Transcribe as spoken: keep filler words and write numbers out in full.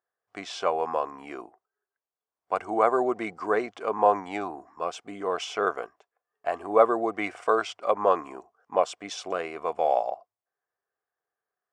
be so among you. But whoever would be great among you must be your servant, and whoever would be first among you must be slave of all.